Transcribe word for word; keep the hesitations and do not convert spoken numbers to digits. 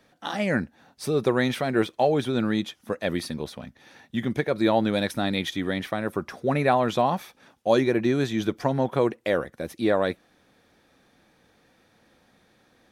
iron, so that the rangefinder is always within reach for every single swing. You can pick up the all-new N X nine H D rangefinder for twenty dollars off. All you got to do is use the promo code ERIC. That's E R I